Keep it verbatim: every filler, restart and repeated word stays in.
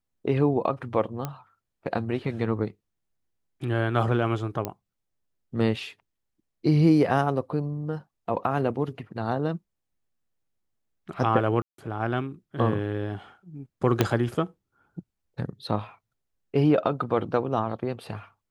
ايه هو اكبر نهر في امريكا الجنوبية؟ آه، نهر الامازون طبعا. ماشي. ايه هي اعلى قمة او اعلى برج في العالم حتى؟ اعلى برج في العالم اه آه، برج خليفة. تمام، صح. ايه هي اكبر دولة عربية مساحة؟